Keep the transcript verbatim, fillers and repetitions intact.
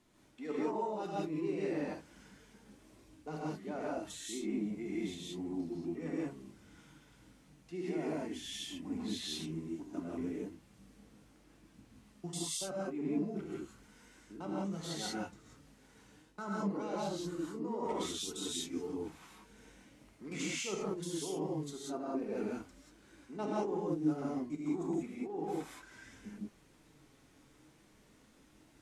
перо огне, стоявший изумлен, теряешь мысли обрен. Уста премудрых нам носят, нам разных множество цветов, несчетных солнца самовера, народа и круг веков.